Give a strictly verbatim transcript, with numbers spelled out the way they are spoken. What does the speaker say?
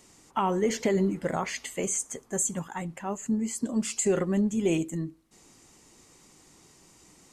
Alle stellen überrascht fest, dass sie noch einkaufen müssen und stürmen die Läden.